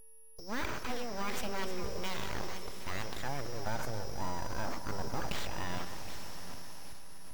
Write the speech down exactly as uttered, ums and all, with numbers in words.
What are you working on now? I'm currently working uh, on a book. Uh,